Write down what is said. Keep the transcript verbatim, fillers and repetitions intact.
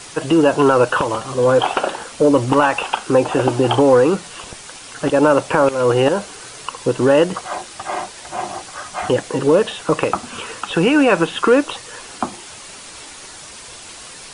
Let's do that in another color, otherwise all the black makes it a bit boring. I got another parallel here with red. Yeah, it works. Okay, so here we have a script